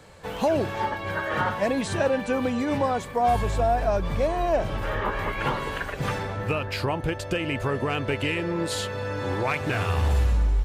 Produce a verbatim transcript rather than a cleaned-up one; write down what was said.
Hope. And he said unto me, you must prophesy again. The Trumpet Daily program begins right now.